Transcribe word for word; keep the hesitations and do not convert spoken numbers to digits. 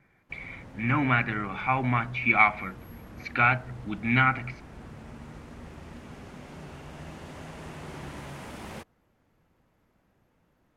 No matter how much he offered, Scott would not accept.